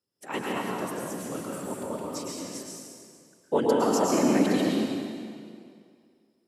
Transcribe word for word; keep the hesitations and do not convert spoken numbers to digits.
Danke, dass diese Folge vorproduziert ist. Und außerdem möchte ich